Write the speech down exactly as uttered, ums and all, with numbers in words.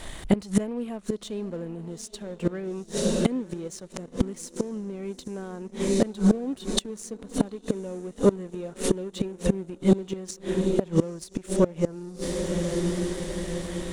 And then we have the chamberlain in his turret room, envious of that blissful married man, and warmed to a sympathetic glow with Olivia floating through the images that rose before him.